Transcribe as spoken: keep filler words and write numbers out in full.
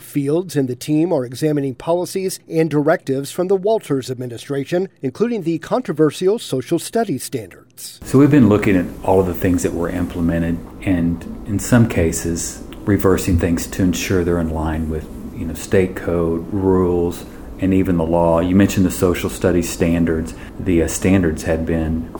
Fields and the team are examining policies and directives from the Walters administration, including the controversial social studies standards. So we've been looking at all of the things that were implemented and in some cases reversing things to ensure they're in line with, you know, state code, rules, and even the law. You mentioned the social studies standards. The uh, standards had been